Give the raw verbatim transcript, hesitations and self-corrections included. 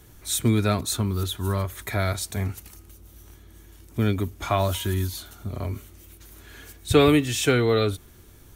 smooth out some of this rough casting. I'm gonna go polish these. Um, so let me just show you what I was